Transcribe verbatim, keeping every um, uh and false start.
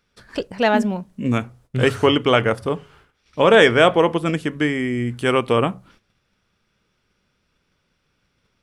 χλεβασμού. Ναι, έχει πολύ πλάκα αυτό. Ωραία ιδέα, απορώ πως δεν έχει μπει καιρό τώρα.